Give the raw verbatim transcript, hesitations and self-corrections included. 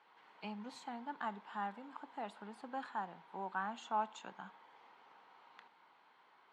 امروز شنیدم علی پروین میخواد پرسپولیس رو بخره. واقعا شاد شدم.